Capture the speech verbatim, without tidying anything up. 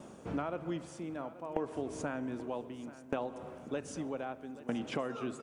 Now that we've seen how powerful Sam is while being stealth, let's see what happens when he charges